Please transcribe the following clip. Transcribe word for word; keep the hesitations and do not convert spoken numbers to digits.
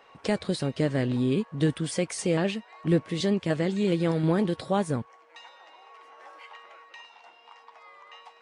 quatre cents cavaliers, de tout sexe et âge, le plus jeune cavalier ayant moins de trois ans.